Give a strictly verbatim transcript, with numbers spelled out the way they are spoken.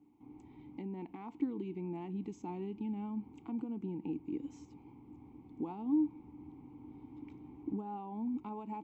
And then after leaving that, he decided, you know, I'm going to be an atheist. Well, well, I would have